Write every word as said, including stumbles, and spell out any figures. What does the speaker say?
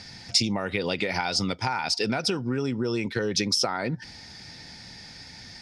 market like it has in the past. And that's a really, really encouraging sign.